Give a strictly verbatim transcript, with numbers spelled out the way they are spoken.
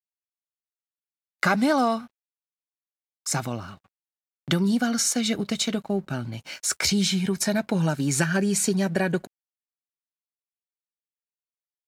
Kamilo, zavolal. Domníval se, že uteče do koupelny, skříží ruce na pohlaví, zahalí si ňadra do